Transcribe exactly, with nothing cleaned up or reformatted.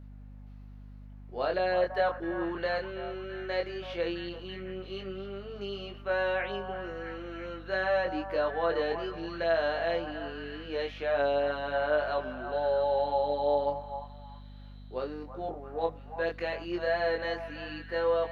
ولا تقولن لشيء إني فاعل ذلك غدا إلا أن يشاء الله واذكر ربك إذا نسيت